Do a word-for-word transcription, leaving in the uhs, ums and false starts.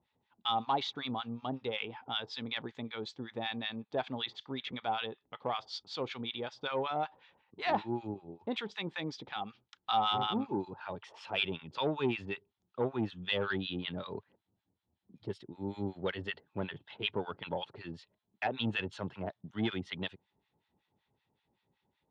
uh, my stream on Monday, uh, assuming everything goes through then, and definitely screeching about it across social media. So, uh, yeah, Ooh. interesting things to come. Um, Ooh, how exciting. It's always always very, you know, just, ooh, what is it when there's paperwork involved? Because that means that it's something that really significant.